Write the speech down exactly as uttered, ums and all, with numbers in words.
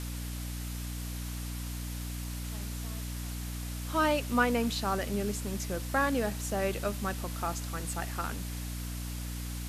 Hi, my name's Charlotte and you're listening to a brand new episode of my podcast Hindsight Hun.